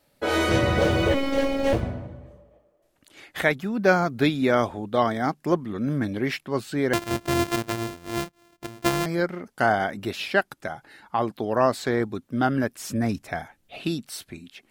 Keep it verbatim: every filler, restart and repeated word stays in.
خجودة ضية هضايا طلب من رشد وزير قا جشقتا على طراسة بتمملة سنيتا hate speech